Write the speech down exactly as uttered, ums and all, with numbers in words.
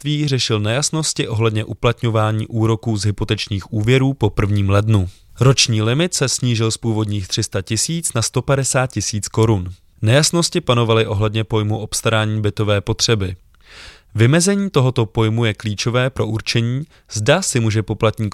předsednictví řešil nejasnosti ohledně uplatňování úroků z hypotečních úvěrů po prvním lednu. Roční limit se snížil z původních tři sta tisíc na sto padesát tisíc korun. Nejasnosti panovaly ohledně pojmu obstarání bytové potřeby. Vymezení tohoto pojmu je klíčové pro určení, zda si může poplatník